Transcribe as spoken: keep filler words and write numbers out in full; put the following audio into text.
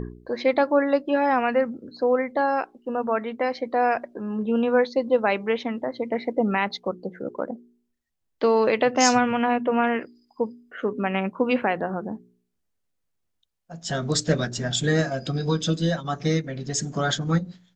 তো সেটা করলে কি হয়, আমাদের সোলটা কিংবা বডিটা সেটা ইউনিভার্সের যে ভাইব্রেশনটা সেটার সাথে ম্যাচ করতে শুরু করে। তো এটাতে আচ্ছা। আমার মনে হয় তোমার খুব সু- মানে খুবই ফায়দা হবে। আচ্ছা, বুঝতে পারছি। আসলে আহ, তুমি বলছো যে আমাকে মেডিটেশন করার সময়